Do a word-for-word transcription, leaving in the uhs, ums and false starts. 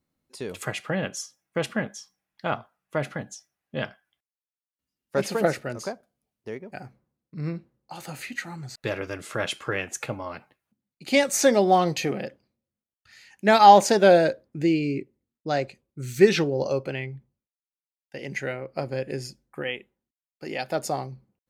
Two. Fresh Prince. Fresh Prince. Oh, Fresh Prince. Yeah. Fresh Prince. Fresh Prince. Okay. There you go. Yeah. Mm-hmm. Although Futurama's better than Fresh Prince. Come on. You can't sing along to it. No, I'll say the the like visual opening, the intro of it is great. But yeah, that song